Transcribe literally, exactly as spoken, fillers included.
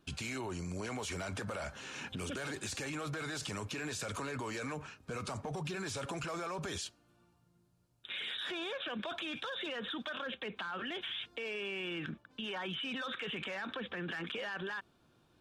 positivo y muy emocionante para los verdes. Es que hay unos verdes que no quieren estar con el gobierno, pero tampoco quieren estar con Claudia López. Sí, son poquitos y es súper respetable, eh, y ahí sí los que se quedan pues tendrán que dar la